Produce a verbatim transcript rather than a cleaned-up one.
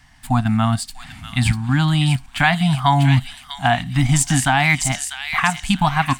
for the most is really driving home uh, the, his desire to have people have a